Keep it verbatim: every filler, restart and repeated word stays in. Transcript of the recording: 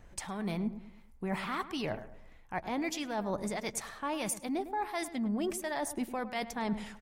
serotonin, we're happier. Our energy level is at its highest, and if our husband winks at us before bedtime,